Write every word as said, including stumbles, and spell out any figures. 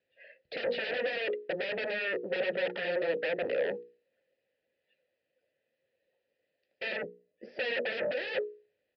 To generate revenue whenever I need revenue. And so I want